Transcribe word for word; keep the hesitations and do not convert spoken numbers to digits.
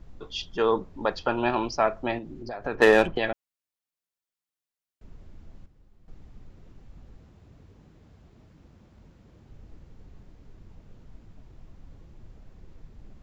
कुछ जो बचपन में हम साथ में जाते थे और किया